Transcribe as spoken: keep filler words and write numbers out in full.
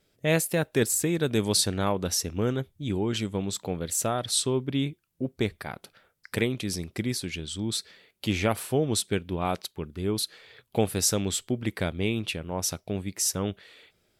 Esta é a terceira devocional da semana e hoje vamos conversar sobre o pecado. Crentes em Cristo Jesus, que já fomos perdoados por Deus, confessamos publicamente a nossa convicção